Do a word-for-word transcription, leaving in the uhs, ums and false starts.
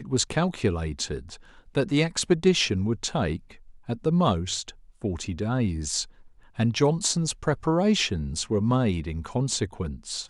It was calculated that the expedition would take, at the most, forty days, and Johnson's preparations were made in consequence.